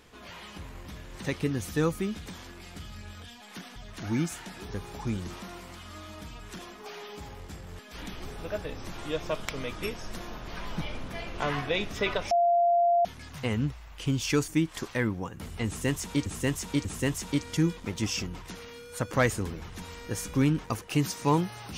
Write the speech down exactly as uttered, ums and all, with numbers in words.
taking a selfie with the queen. Look at this. You just have to make this, and they take a. And king shows feet to everyone and sends it, sends it, sends it to magician. Surprisingly, the screen of King's phone